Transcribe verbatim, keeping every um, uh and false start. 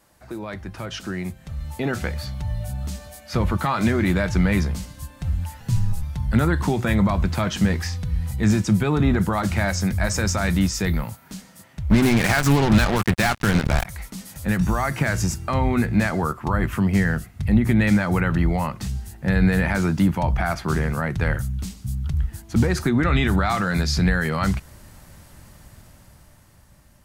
Like the touchscreen interface. So for continuity, that's amazing. Another cool thing about the TouchMix is its ability to broadcast an S S I D signal, meaning it has a little network adapter in the back, and it broadcasts its own network right from here, and you can name that whatever you want, and then it has a default password in right there. So basically, we don't need a router in this scenario. I'm